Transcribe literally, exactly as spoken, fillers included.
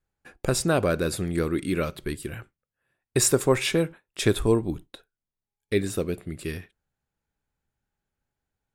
پس نباید از اون یارو ایراد بگیرم. استفوردشیر چطور بود؟ الیزابت میگه